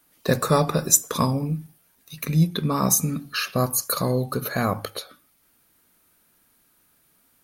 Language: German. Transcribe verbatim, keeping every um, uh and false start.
Der Körper ist braun, die Gliedmaßen schwarzgrau gefärbt.